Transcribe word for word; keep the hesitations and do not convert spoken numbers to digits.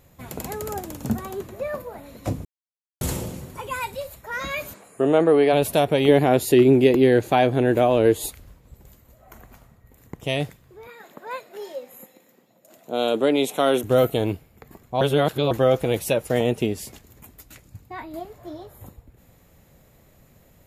Remember, we gotta stop at your house so you can get your five hundred dollars. Okay? Brittany's. Uh, Brittany's car is broken. All ours are still broken except for Auntie's. Not Auntie's.